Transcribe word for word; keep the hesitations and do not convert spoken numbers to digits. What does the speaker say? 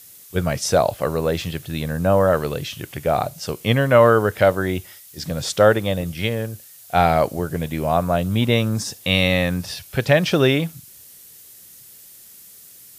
with myself, our relationship to the inner knower, our relationship to God. So inner knower recovery is going to start again in June. Uh, we're going to do online meetings and potentially